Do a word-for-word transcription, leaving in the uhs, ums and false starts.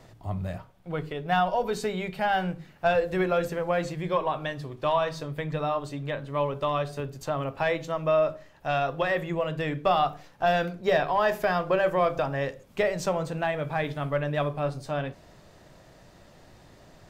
I'm there. Wicked. Now, obviously, you can uh, do it loads of different ways. If you've got like mental dice and things like that, obviously you can get them to roll a dice to determine a page number, uh, whatever you want to do. But um, yeah, I found whenever I've done it, getting someone to name a page number and then the other person turning